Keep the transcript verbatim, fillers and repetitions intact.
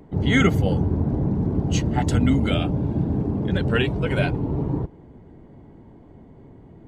Beautiful Chattanooga. Isn't it pretty? Look at that.